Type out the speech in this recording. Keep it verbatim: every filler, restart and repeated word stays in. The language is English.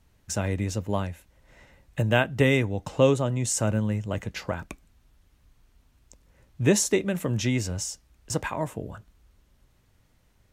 anxieties of life, and that day will close on you suddenly like a trap. This statement from Jesus is a powerful one.